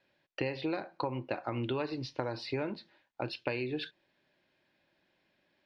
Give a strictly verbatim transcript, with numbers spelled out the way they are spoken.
Tesla compta amb dues instal·lacions als països